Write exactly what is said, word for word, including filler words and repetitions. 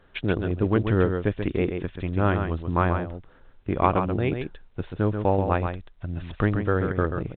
Fortunately, the winter of fifty-eight fifty-nine was mild, the autumn late, the snowfall light, and the spring very early.